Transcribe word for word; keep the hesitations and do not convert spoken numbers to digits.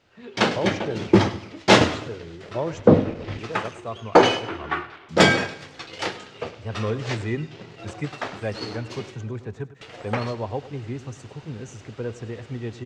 Baustelle. Baustelle. Baustelle. Jeder Satz darf nur ein Stück haben. Ich habe neulich gesehen, es gibt, vielleicht ganz kurz zwischendurch der Tipp, wenn man mal überhaupt nicht weiß, was zu gucken ist, es gibt bei der Z D F-Mediathek